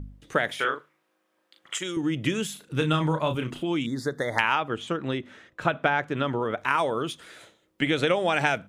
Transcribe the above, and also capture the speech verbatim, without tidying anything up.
pressure to reduce the number of employees that they have, or certainly cut back the number of hours, because they don't want to have